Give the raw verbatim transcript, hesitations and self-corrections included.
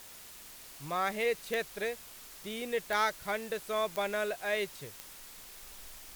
माहे क्षेत्र तीनटा खण्डसँ बनल अछि।